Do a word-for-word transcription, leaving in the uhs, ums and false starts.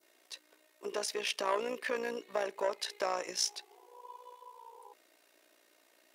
und dass wir staunen können, weil Gott da ist.